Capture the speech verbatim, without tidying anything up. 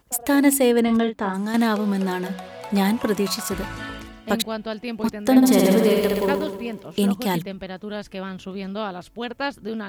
അടിസ്ഥാന സേവനങ്ങൾ താങ്ങാനാവുമെന്നാണ് ഞാൻ പ്രതീക്ഷിച്ചത്. മൊത്തം ചെലവ് കേട്ടപ്പോൾ എനിക്ക്